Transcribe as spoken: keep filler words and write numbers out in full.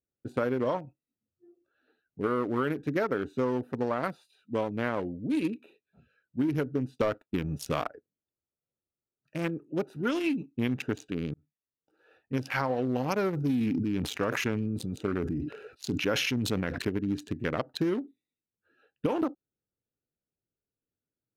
decided, oh, we're we're in it together. So for the last, well, now week, we have been stuck inside. And what's really interesting is how a lot of the, the instructions and sort of the suggestions and activities to get up to don't